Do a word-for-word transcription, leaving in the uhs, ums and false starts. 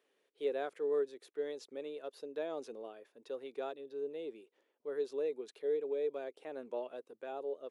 He had afterwards experienced many ups and downs in life until he got into the Navy, where his leg was carried away by a cannonball at the Battle of